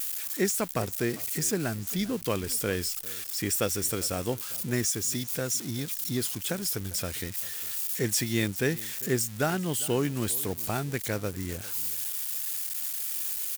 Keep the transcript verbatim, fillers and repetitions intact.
Esta parte es el antídoto al estrés. Si estás estresado, necesitas ir y escuchar este mensaje. El siguiente es: danos hoy nuestro pan de cada día.